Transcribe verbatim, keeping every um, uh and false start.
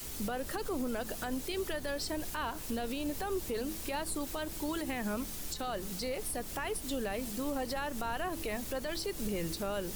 बरखक हुनक अंतिम प्रदर्शन आ नवीनतम फिल्म क्या सुपर कूल हैं हम छल जे सत्ताईस जुलाई दू हजार बारह के प्रदर्शित भेल छल।